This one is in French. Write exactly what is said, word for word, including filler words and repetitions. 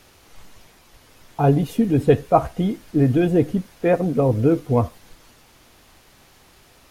À l'issue de cette partie, les deux équipes perdent leurs deux points.